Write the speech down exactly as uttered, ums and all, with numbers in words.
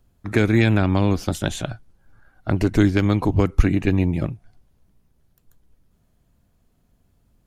Gyrru yn aml wythnos nesaf, ond dydw i ddim yn gwybod pryd yn union.